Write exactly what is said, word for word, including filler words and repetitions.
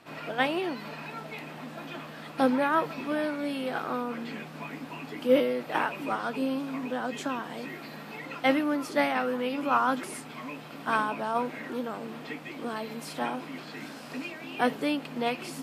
but I am. I'm not really um good at vlogging, but I'll try. Every Wednesday I will be making vlogs uh, about, you know, life and stuff. I think next